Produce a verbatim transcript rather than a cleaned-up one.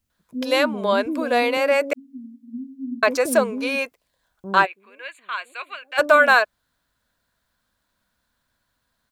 कितलें मनभुलयणें रे तें फिल्माचें संगीत. आयकूनच हांसो फुलता तोंडार.